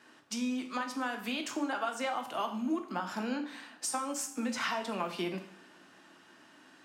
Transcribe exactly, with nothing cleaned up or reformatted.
die manchmal wehtun, aber sehr oft auch Mut machen. Songs mit Haltung auf jeden Fall.